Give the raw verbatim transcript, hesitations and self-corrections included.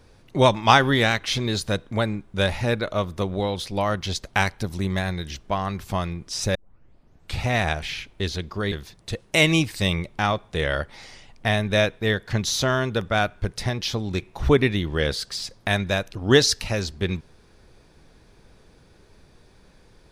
Well, my reaction is that when the head of the world's largest actively managed bond fund said cash is a great to anything out there, and that they're concerned about potential liquidity risks, and that risk has been